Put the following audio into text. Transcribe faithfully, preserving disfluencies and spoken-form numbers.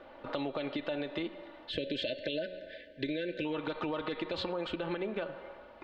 Temukan kita nanti suatu saat kelak dengan keluarga-keluarga kita semua yang sudah meninggal.